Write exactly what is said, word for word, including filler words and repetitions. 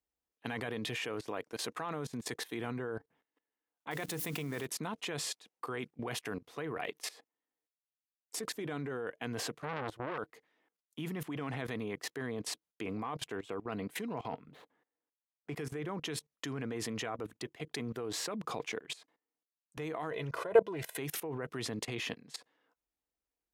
and I got into shows like The Sopranos and Six Feet Under, I got to thinking that it's not just great Western playwrights. Six Feet Under and The Sopranos work even if we don't have any experience being mobsters or running funeral homes, because they don't just do an amazing job of depicting those subcultures. They are incredibly faithful representations